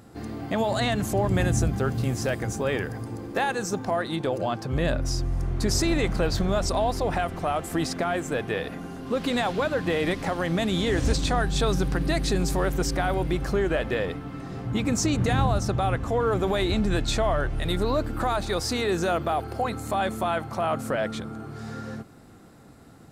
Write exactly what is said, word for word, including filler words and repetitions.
and will end four minutes and thirteen seconds later. That is the part you don't want to miss. To see the eclipse, we must also have cloud-free skies that day. Looking at weather data covering many years, this chart shows the predictions for if the sky will be clear that day. You can see Dallas about a quarter of the way into the chart, and if you look across, you'll see it is at about zero point five five cloud fraction.